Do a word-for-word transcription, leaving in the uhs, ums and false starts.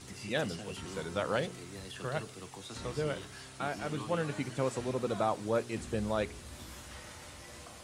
T C M is what you said. Is that right? Correct. So do it. I, I was wondering if you could tell us a little bit about what it's been like